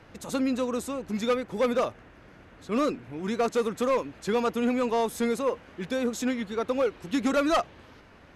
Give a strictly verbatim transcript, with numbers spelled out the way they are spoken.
자선민족으로서 긍지감이 고감이다. 저는 우리 각자들처럼 제가 맡은 혁명가업 수행에서 일대의 혁신을 일깨갔던 걸 굳게 결의합니다.